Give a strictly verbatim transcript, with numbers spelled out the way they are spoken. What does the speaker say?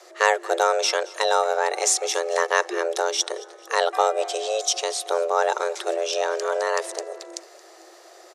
هر کدامشان علاوه بر اسمشان لقب هم داشتند، القابی که هیچ کس دنبال آنتولوژی آنها نرفته بود.